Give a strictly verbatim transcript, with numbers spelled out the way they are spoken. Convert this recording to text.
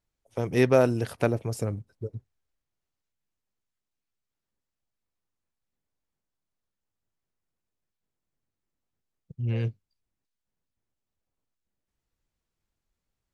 فاهم ايه بقى اللي اختلف مثلا بالنسبة لك؟ مم.